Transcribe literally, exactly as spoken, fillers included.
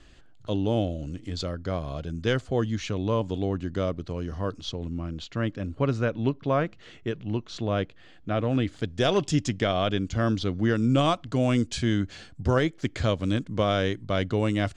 alone is our God, and therefore you shall love the Lord your God with all your heart and soul and mind and strength. And what does that look like? It looks like not only fidelity to God in terms of we are not going to break the covenant by by going after